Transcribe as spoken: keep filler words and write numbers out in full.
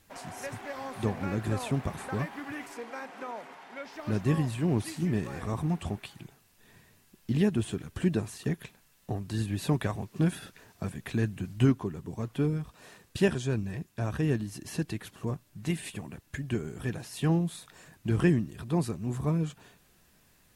Dans l'agression parfois, la dérision aussi, mais rarement tranquille. Il y a de cela plus d'un siècle, en dix-huit cent quarante-neuf, avec l'aide de deux collaborateurs, Pierre Janet a réalisé cet exploit, défiant la pudeur et la science, de réunir dans un ouvrage